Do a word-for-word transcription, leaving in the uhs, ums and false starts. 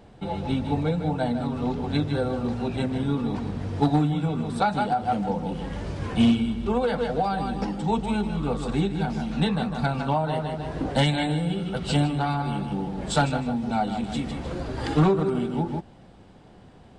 ဒီကိုမင်းကိုနိုင်တို့လို့ကိုလေးကျဲတို့လို့ကိုချင်းမီတို့လို့ကိုကိုကြီးတို့လို့စသည်အပြင်ပေါ့လေဒီသူတို့ရဲ့ဘဝတွေကိုထိုးကျွေးပြီးတော့စရိခံပြီးနစ်နာခံသွားတဲ့နိုင်ငံရေးအကျဉ်းသားတွေကိုစံနမူနာယူကြည့်တယ်သူတို့တွေကို